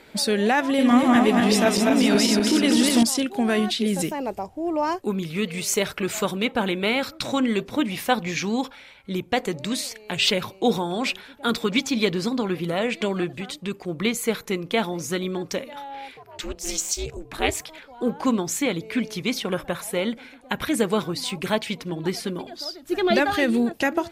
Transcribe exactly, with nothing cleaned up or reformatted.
On se lave les mains avec du savon, mais aussi tous les ustensiles qu'on va utiliser. Au milieu du cercle formé par les mères trône le produit phare du jour, les patates douces à chair orange, introduites il y a deux ans dans le village dans le but de combler certaines carences alimentaires. Toutes ici, ou presque, ont commencé à les cultiver sur leur parcelle après avoir reçu gratuitement des semences. D'après vous, qu'apporte